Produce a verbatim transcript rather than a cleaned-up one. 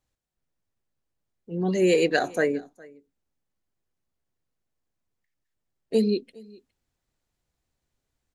امال هي ايه بقى؟ طيب. ال...